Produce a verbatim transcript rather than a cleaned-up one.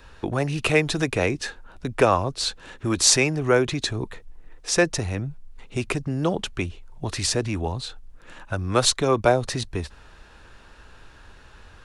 But when he came to the gate, the guards, who had seen the road he took, said to him he could not be what he said he was, and must go about his business.